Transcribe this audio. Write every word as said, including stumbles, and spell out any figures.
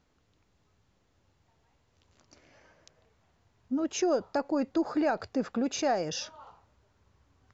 ну че такой тухляк ты включаешь